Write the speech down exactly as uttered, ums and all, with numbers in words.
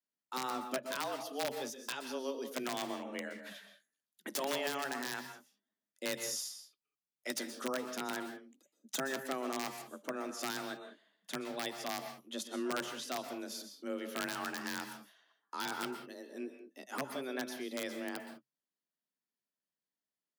Uh, but Alex Wolff is absolutely phenomenal here. It's only an hour and a half. It's it's a great time. Turn your phone off or put it on silent. Turn the lights off. Just immerse yourself in this movie for an hour and a half. I, I'm and hopefully in the next few days I'm gonna have